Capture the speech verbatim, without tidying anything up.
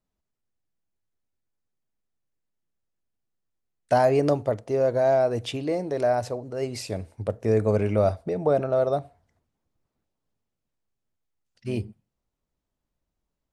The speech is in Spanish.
Estaba viendo un partido de acá de Chile, de la segunda división, un partido de Cobreloa. Bien bueno, la verdad. Sí,